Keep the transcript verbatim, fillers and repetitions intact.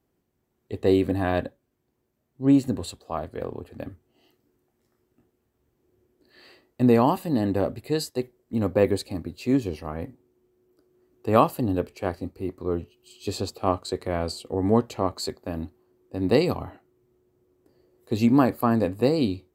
if they even had reasonable supply available to them. And they often end up, because they, you know, beggars can't be choosers, right? They often end up attracting people who are just as toxic as, or more toxic than, than they are. Because you might find that they